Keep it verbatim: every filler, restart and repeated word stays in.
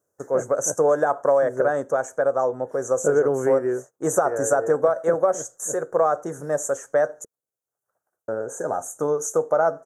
Com os braços, estou a olhar para o ecrã e estou à espera de alguma coisa, ou seja, a ver um vídeo. Exato, yeah, exato. Yeah. Eu, eu gosto de ser proativo nesse aspecto. Uh, sei lá, se estou, se estou parado,